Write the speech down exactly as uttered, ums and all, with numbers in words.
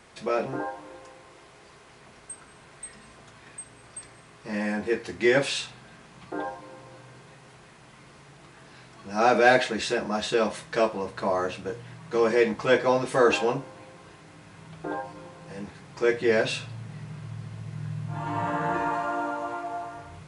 button and hit the gifts. Now I've actually sent myself a couple of cards, but go ahead and click on the first one and click yes.